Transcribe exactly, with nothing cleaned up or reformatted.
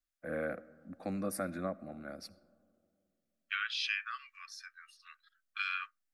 Ee, bu konuda sence ne yapmam lazım? Ya şeyden bahsediyorsun.